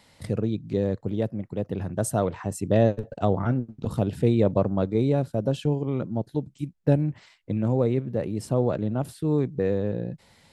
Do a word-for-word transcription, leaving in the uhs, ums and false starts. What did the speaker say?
خريج كليات من كليات الهندسة والحاسبات أو عنده خلفية برمجية، فده شغل مطلوب جدا إن هو يبدأ يسوق لنفسه